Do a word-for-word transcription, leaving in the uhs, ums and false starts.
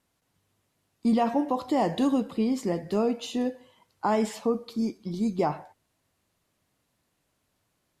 Il a remporté à deux reprises la Deutsche Eishockey Liga.